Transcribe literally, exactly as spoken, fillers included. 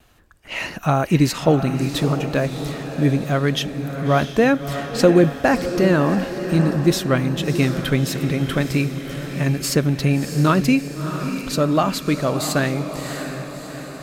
Uh, it is holding the two hundred day moving average right there. So we're back down in this range again between seventeen twenty and seventeen ninety. So last week I was saying